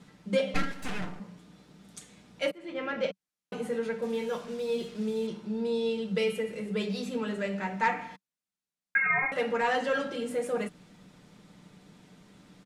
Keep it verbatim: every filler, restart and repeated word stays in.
The After. Este se llama The After y se los recomiendo mil, mil, mil veces. Es bellísimo, les va a encantar. Temporadas yo lo utilicé sobre